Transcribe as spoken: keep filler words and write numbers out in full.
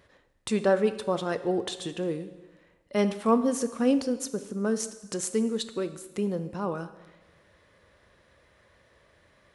to direct what I ought to do, and from his acquaintance with the most distinguished Whigs then in power,